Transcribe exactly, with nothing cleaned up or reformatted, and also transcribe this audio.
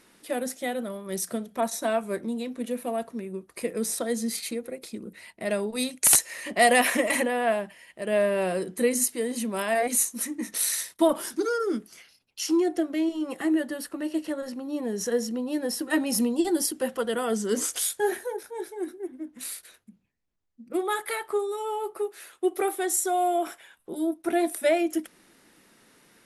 Que horas que era, não, mas quando passava, ninguém podia falar comigo, porque eu só existia para aquilo. Era Wix, era, era, era Três Espiãs Demais. Pô, hum, tinha também. Ai, meu Deus, como é que é aquelas meninas? As meninas. su- Ah, minhas meninas superpoderosas. O macaco louco, o professor, o prefeito